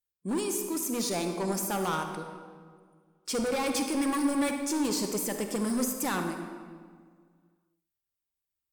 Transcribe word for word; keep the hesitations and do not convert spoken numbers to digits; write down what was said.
миску свіженького салату. Чебурайчики не могли натішитися такими гостями.